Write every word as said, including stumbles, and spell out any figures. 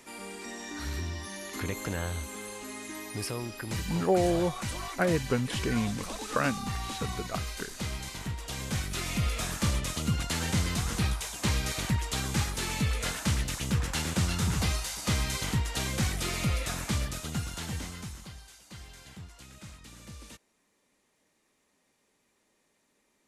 그랬구나. 무서운 그물을 Oh, I had been staying with a friend, said the doctor.